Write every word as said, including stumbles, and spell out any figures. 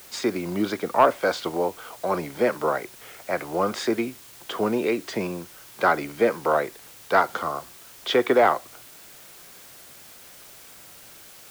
City Music and Art Festival on Eventbrite at one city twenty eighteen dot eventbrite dot com. Check it out.